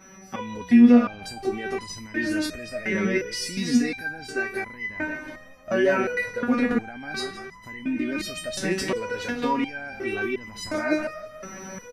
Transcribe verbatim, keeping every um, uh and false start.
amb motiu del seu comiat als escenaris després de gairebé sis dècades de carrera. Al llarg de quatre programes farem diversos tastets per la trajectòria i la vida de Serrat,